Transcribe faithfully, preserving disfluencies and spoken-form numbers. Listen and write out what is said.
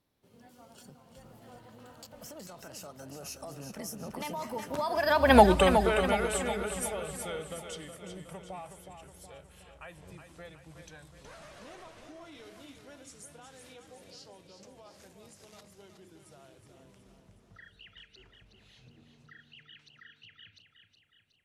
Ne mogu, u ovu garderobu ne mogu to. Ne mogu to, ne mogu to. Znači, upropastit ću se. Ajde ti peri budi džentlmen. Nema koji od njih mene sa strane nije pokušao da muva kad nismo nas dvoje bili zajedno.